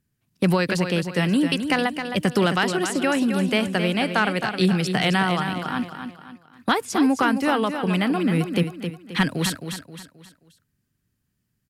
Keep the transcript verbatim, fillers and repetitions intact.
Ja voiko se kehittyä niin pitkälle, että tulevaisuudessa joihinkin tehtäviin ei tarvita ihmistä enää lainkaan? Laitisen mukaan työn loppuminen on myytti. Hän uskoo.